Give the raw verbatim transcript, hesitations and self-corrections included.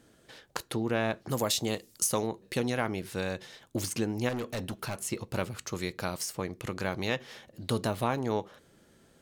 które no właśnie są pionierami w uwzględnianiu edukacji o prawach człowieka w swoim programie, dodawaniu